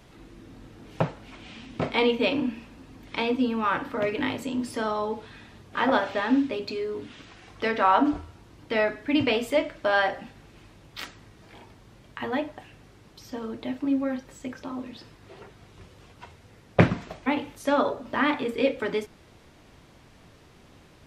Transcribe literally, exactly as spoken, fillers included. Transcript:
anything, anything you want for organizing. So I love them. They do their job. They're pretty basic, but I like them. So definitely worth six dollars. Right, so that is it for this